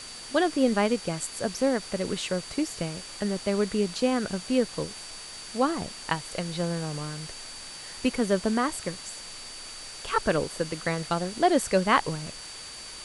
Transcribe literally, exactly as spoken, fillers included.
One of the invited guests observed that it was Shrove Tuesday and that there would be a jam of vehicles. "Why?" asked M. Gillenormand. "Because of the maskers." "Capital," said the grandfather. "Let us go that way."